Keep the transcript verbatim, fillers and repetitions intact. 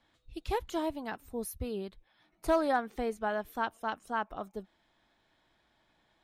He kept driving at full speed, totally unfazed by the flap-flap-flap of the